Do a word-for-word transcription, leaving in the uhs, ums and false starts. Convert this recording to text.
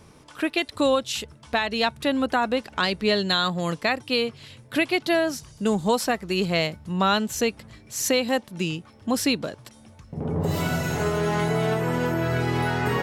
Cricket coach paddy ਅਪਟਨ ਮੁਤਾਬਿਕ ਆਈ P L ਨਾ ਹੋਣ ਕਰਕੇ ਕ੍ਰਿਕਟਰਸ ਨੂੰ ਹੋ ਸਕਦੀ ਹੈ ਮਾਨਸਿਕ ਸਿਹਤ ਦੀ ਮੁਸੀਬਤ।